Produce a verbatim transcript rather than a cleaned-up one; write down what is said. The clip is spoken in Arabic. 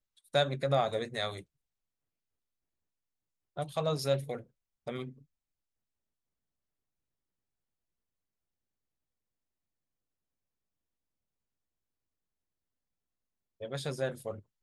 شفتها قبل كده وعجبتني أوي. طب خلاص زي الفل. تمام. يا باشا زي الفل.